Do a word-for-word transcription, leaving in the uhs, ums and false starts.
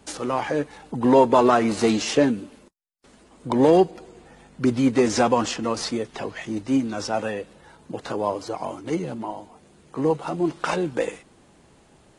اصطلاح گلوبالایزیشن، گلوب به دید زبانشناسی توحیدی نظر متواضعانه ما، گلوب همون قلبه.